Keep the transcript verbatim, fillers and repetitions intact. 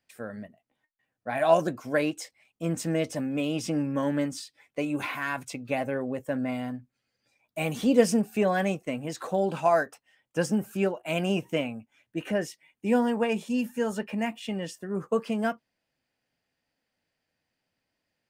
for a minute, right? All the great, intimate, amazing moments that you have together with a man. And he doesn't feel anything. His cold heart doesn't feel anything because the only way he feels a connection is through hooking up